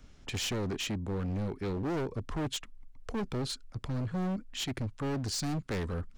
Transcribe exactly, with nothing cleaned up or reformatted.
to show that she bore no ill will, approached Porthos, upon whom she conferred the same favor